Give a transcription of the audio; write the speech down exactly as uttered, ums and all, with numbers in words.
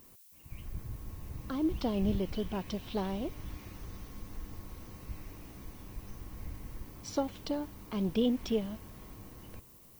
I'm a tiny little butterfly, softer and daintier